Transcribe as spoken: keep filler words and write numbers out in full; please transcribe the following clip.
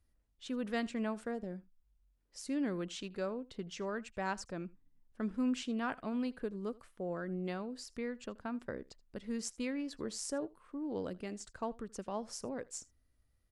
She would venture no further. Sooner would she go to George Bascom, from whom she not only could look for no spiritual comfort, but whose theories were so cruel against culprits of all sorts.